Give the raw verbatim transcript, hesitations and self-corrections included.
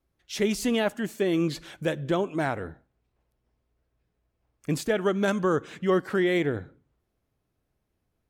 chasing after things that don't matter. Instead, remember your Creator.